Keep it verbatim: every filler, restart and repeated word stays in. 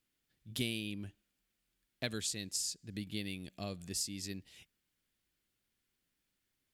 game ever since the beginning of the season.